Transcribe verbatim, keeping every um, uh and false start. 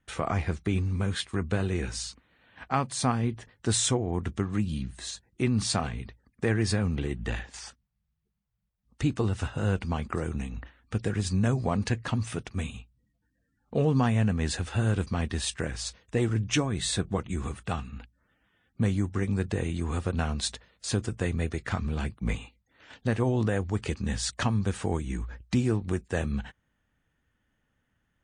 for I have been most rebellious. Outside the sword bereaves, inside there is only death. People have heard my groaning, but there is no one to comfort me. All my enemies have heard of my distress. They rejoice at what you have done. May you bring the day you have announced, so that they may become like me. Let all their wickedness come before you. Deal with them